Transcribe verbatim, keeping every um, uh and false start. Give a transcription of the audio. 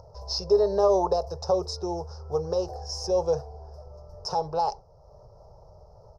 She didn't know that the toadstool would make silver turn black.